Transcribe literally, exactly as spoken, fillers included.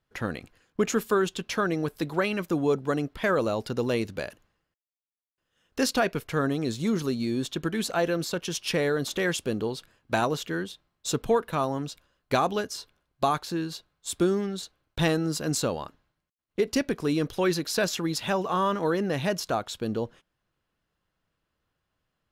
turning, which refers to turning with the grain of the wood running parallel to the lathe bed. This type of turning is usually used to produce items such as chair and stair spindles, balusters, support columns, goblets, boxes, spoons, pens, and so on. It typically employs accessories held on or in the headstock spindle